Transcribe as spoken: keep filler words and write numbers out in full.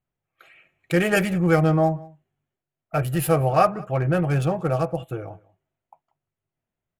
Quel est l'avis du Gouvernement? Avis défavorable pour les mêmes raisons que la rapporteure.